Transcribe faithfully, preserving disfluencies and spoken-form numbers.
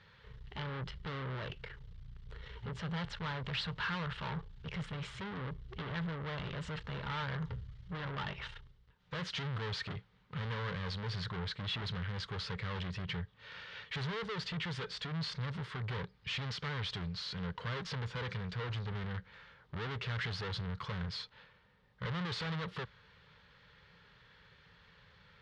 and being awake. And so that's why they're so powerful, because they seem in every way as if they are real life. That's June Gorski. I know her as Missus Gorski. She was my high school psychology teacher. She's one of those teachers that students never forget. She inspires students, and her quiet, sympathetic, and intelligent demeanor really captures those in her class. I remember signing up for